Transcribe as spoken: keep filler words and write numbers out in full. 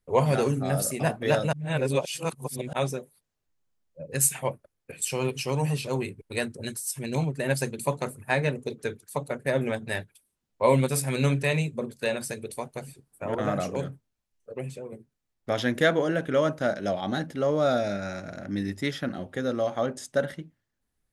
واقعد يا اقول نهار لنفسي لا لا ابيض. لا انا لازم اشوفك اصلا، عاوز اصحى. شعور شعور وحش قوي بجد ان انت تصحى من النوم وتلاقي نفسك بتفكر في الحاجه اللي كنت بتفكر فيها قبل ما تنام، واول ما تصحى من النوم تاني برضه تلاقي نفسك بتفكر في، يا فهو لا نهار شعور ابيض. شعور وحش قوي. فعشان كده بقول لك اللي هو انت لو عملت اللي هو مديتيشن او كده اللي هو حاولت تسترخي،